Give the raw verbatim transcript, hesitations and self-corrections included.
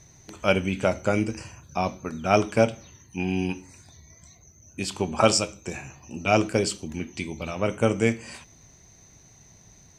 अरबी का कंद आप डालकर इसको भर सकते हैं। डालकर इसको मिट्टी को बराबर कर दें।